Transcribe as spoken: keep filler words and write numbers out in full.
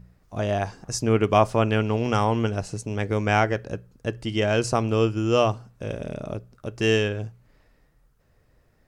Og ja, altså nu er det bare for at nævne nogle navne, men altså sådan, man kan jo mærke, at, at, at de giver alle sammen noget videre, øh, og, og det,